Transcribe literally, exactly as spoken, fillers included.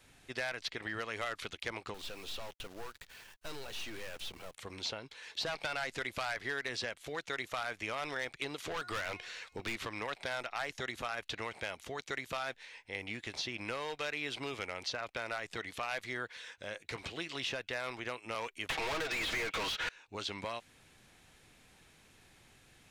that it's going to be really hard for the chemicals and the salt to work unless you have some help from the sun. Southbound I thirty-five, here it is at four thirty-five. The on-ramp in the foreground will be from northbound I thirty-five to northbound four thirty-five, and you can see nobody is moving on southbound I thirty-five here, uh, completely shut down. We don't know if one of these vehicles was involved.